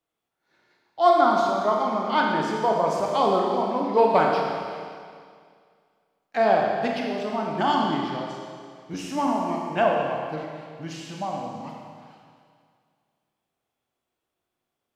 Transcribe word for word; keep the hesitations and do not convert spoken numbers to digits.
Ondan sonra onun annesi babası alır onu yoldan çıkar. Ee, peki o zaman ne anlayacağız? Müslüman olmak ne olmaktır? Müslüman olmak